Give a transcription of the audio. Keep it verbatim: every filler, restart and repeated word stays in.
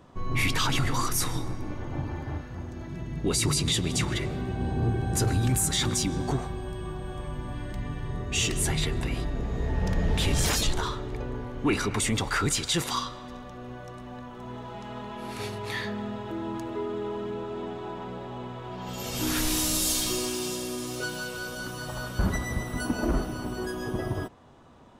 与他又有何错？我修行是为救人，怎能因此伤及无辜？事在人为，天下之大，为何不寻找可解之法？